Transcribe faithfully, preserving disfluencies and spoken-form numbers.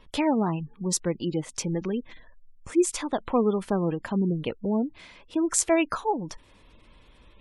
"Caroline," whispered Edith timidly, "please tell that poor little fellow to come in and get warm. He looks very cold."